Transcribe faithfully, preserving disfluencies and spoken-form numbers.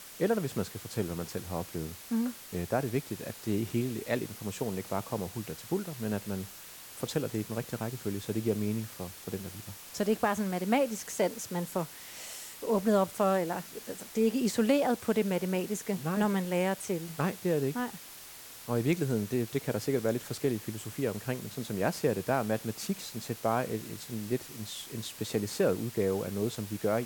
eller hvis man skal fortælle, hvad man selv har oplevet. Mm. Øh, der er det vigtigt, at det hele, al informationen ikke bare kommer hulter til bulter, men at man fortæller det i den rigtige rækkefølge, så det giver mening for, for den, der lytter. Så det er ikke bare sådan en matematisk sans, man får åbnet op for, eller altså, det er ikke isoleret på det matematiske, Nej. når man lærer til? Nej, det er det ikke. Nej. Og i virkeligheden, det, det kan der sikkert være lidt forskellige filosofier omkring, men sådan som jeg ser det, der er matematik sådan set bare et, et, sådan lidt en, en specialiseret udgave af noget, som vi gør i